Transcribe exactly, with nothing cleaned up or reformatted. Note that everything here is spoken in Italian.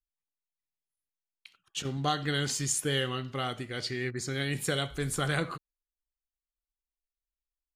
C'è un bug nel sistema, in pratica, ci bisogna iniziare a pensare a